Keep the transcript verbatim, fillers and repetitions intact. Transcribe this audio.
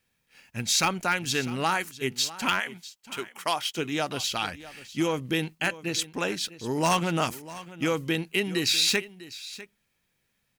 And sometimes in life, it's time to cross to the other side. You have been at this place long enough. You have been in this sick